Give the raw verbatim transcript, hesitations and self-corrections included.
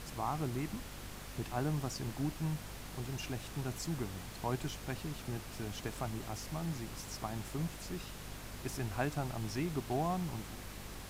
das wahre Leben mit allem, was im Guten und im Schlechten dazugehört. Heute spreche ich mit äh, Stefanie Assmann. Sie ist zweiundfünfzig, ist in Haltern am See geboren und